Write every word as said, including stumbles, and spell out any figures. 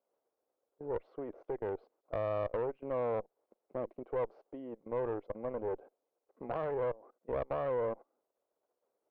These are sweet stickers. Uh, original nineteen twelve Speed Motors Unlimited. Mario. Yeah, Mario.